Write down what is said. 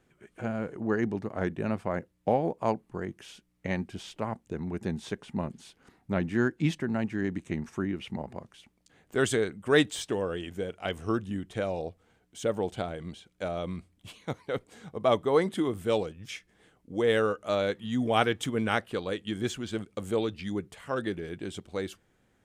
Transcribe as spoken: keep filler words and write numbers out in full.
uh, were able to identify all outbreaks and to stop them within six months. Nigeria, Eastern Nigeria became free of smallpox. There's a great story that I've heard you tell several times um, about going to a village where uh, you wanted to inoculate. You, this was a, a village you had targeted as a place